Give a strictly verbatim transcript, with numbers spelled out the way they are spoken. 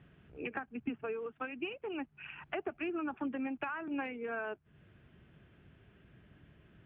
и как вести свою, свою деятельность, это признано фундаментальной